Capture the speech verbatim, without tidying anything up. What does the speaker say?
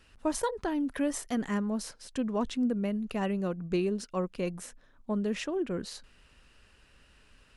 For some time, Chris and Amos stood watching the men carrying out bales or kegs on their shoulders.